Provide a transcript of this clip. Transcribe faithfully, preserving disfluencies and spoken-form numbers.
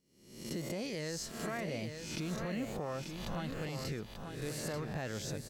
Today is Friday, June twenty-fourth, twenty twenty-two. This is Edward Patterson.